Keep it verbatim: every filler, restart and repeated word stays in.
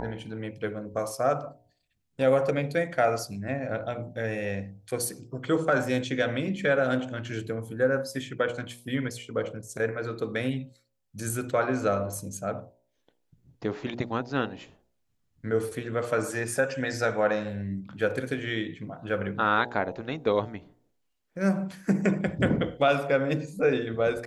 demitido do meu emprego ano passado. E agora também estou em casa, assim, né? A- a- é, tô assi- o que eu fazia antigamente era, antes, antes de ter um filho, era assistir bastante filme, assistir bastante série, mas eu estou bem desatualizado, assim, sabe? Teu filho tem quantos anos? Meu filho vai fazer sete meses agora, em dia trinta de, de, ma- de abril. Ah, cara, tu nem dorme. Não. Basicamente isso aí,